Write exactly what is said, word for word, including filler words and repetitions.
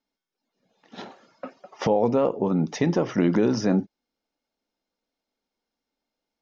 Vorder- und Hinterflügel sind